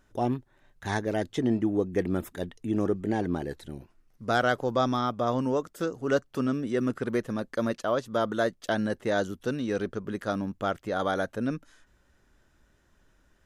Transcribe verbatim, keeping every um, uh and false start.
ቋም ከሀገራችን እንዲወገድ መፍቀድ ይኖርብናል ማለት ነው። ባራክ ኦባማ በአሁኑ ወቅት ሁለቱንም የምክር ቤት መቀመጫዎች በአብላጫነት የያዙትን የሪፐብሊካኑን ፓርቲ አባላትንም